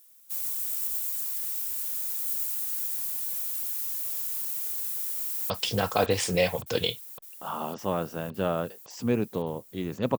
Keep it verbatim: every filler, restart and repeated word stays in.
街中ですね、ほんとに。ああ、そうなんですね。じゃあ、住めるといいですね。やっぱ